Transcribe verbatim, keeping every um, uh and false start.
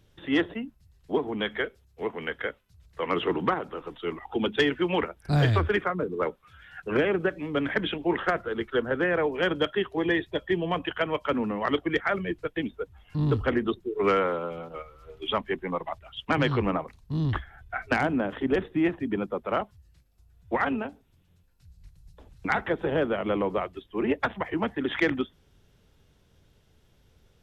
سياسي وهناك وهناك نرجعوا له بعد الحكومه تسير في امورها ايش تصريف اعمال راهو غير دق... ما نحبش نقول خاطئ الكلام هذا راهو غير دقيق ولا يستقيم منطقا وقانونا وعلى كل حال ما يستقيمش طبقا لدستور جانفي ألفين وأربعة عشر مهما يكون من امر. احنا عندنا خلاف سياسي بين الاطراف وعندنا انعكس هذا على الاوضاع الدستوريه اصبح يمثل اشكال دستوري